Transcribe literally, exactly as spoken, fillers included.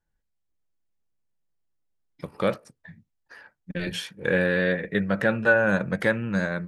فكرت. ماشي. آه المكان ده مكان آه